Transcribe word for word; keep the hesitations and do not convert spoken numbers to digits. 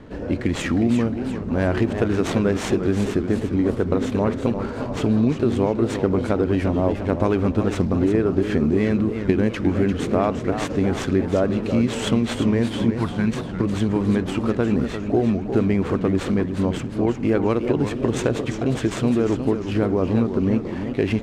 e Criciúma, né, a revitalização da S C trezentos e setenta que liga até Braço Norte. Então, são muitas obras que a bancada regional já está levantando essa bandeira, defendendo perante o governo do Estado, para que se tenha celeridade e que isso são instrumentos importantes para o desenvolvimento sul-catarinense, como também o fortalecimento do nosso porto e agora todo esse processo de concessão do aeroporto de Jaguaruna também, que a gente